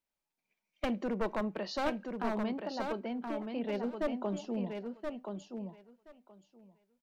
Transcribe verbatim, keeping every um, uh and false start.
El turbocompresor, el turbocompresor aumenta la potencia aumenta y reduce el consumo. Y reduce el consumo.